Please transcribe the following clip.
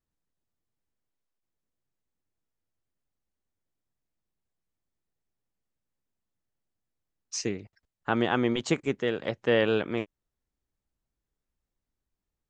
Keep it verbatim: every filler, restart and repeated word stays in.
Sí. A mí, a mí mi chiquitil, este, el- mi